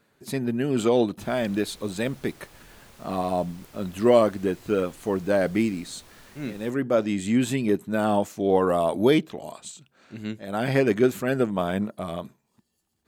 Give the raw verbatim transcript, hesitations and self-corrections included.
It's in the news all the time, this Ozempic um, a drug that uh, for diabetes. Mm. And everybody's using it now for uh, weight loss. Mm-hmm. And I had a good friend of mine, um,